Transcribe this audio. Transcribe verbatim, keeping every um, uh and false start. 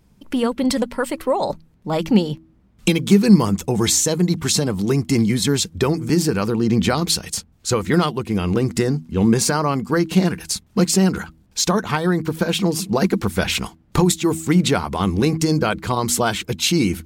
be open to the perfect role, like me. In a given month, over seventy percent of LinkedIn users don't visit other leading job sites. So if you're not looking on LinkedIn, you'll miss out on great candidates like Sandra. Start hiring professionals like a professional. Post your free job on linkedin dot com slash achieve